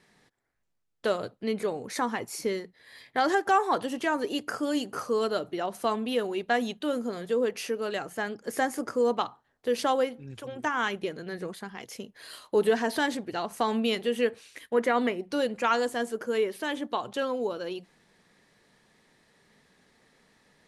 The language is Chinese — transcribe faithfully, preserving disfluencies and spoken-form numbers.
的那种上海青，然后它刚好就是这样子一颗一颗的，比较方便。我一般一顿可能就会吃个两三三四颗吧，就稍微中嗯哼。大一点的那种上海青，我觉得还算是比较方便。就是我只要每一顿抓个三四颗，也算是保证我的一